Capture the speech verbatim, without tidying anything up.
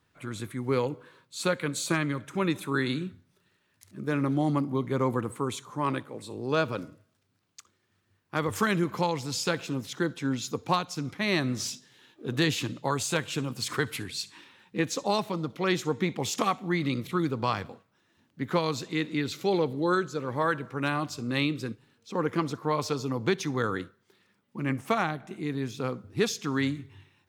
If you will, Second Samuel twenty-three, and then in a moment we'll get over to First Chronicles eleven. I have a friend who calls this section of the Scriptures the pots and pans edition or section of the Scriptures. It's often the place where people stop reading through the Bible because it is full of words that are hard to pronounce and names and sort of comes across as an obituary, when in fact it is a history